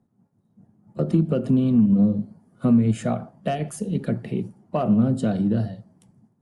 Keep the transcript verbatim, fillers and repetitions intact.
ਪਤੀ ਪਤਨੀ ਨੂੰ ਹਮੇਸ਼ਾ ਟੈਕਸ ਇਕੱਠੇ ਭਰਨਾ ਚਾਹੀਦਾ ਹੈ